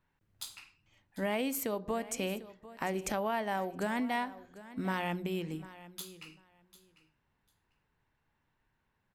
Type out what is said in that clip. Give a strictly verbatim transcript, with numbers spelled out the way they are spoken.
Rais Obote alitawala Uganda mara mbili.